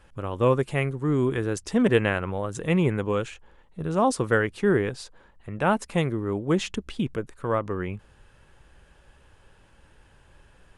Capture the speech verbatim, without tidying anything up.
But although the kangaroo is as timid an animal as any in the bush, it is also very curious, and Dot's kangaroo wished to peep at the corroboree.